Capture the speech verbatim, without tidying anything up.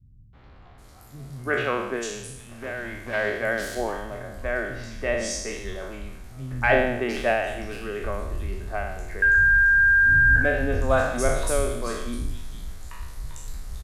Ritual has been very, very, very important, like a very steady figure that we, I didn't think that he was really going to be at the time of the trade. I mentioned this in the last few episodes, but he